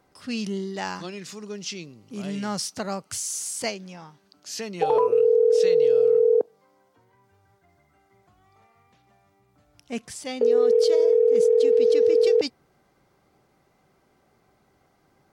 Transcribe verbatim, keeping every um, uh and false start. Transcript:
Aquila. Con il furgoncino. Il Vai. nostro Xenior. Xenior. Xenior. E Xenior c'è. Ciupi ciupi ciupi.